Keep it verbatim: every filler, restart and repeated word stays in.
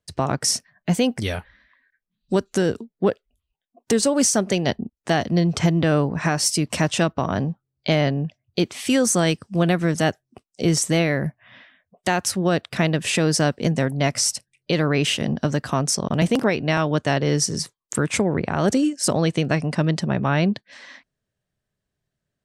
Xbox. I think yeah. what the what there's always something that, that Nintendo has to catch up on, and it feels like whenever that is there, that's what kind of shows up in their next iteration of the console. And I think right now what that is is virtual reality. It's the only thing that can come into my mind.